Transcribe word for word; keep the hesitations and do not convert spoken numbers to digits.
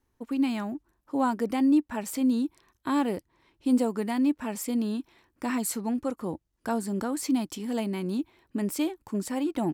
सफैनायाव हौवा गोदाननि फारसेनि आरो हिन्जाव गोदाननि फारसेनि गाहाय सुबुंफोरखौ गावजों गाव सिनायथि होलायनायनि मोनसे खुंसारि दं।